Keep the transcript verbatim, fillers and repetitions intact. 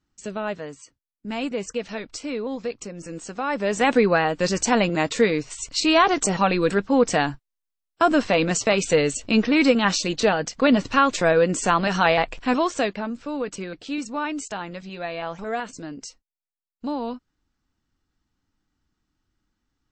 survivors. May this give hope to all victims and survivors everywhere that are telling their truths, she added to Hollywood Reporter. Other famous faces, including Ashley Judd, Gwyneth Paltrow and Salma Hayek, have also come forward to accuse Weinstein of U A L harassment. More